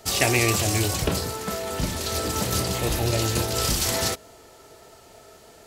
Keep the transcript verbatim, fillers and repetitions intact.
下面有一层绿，我冲干净。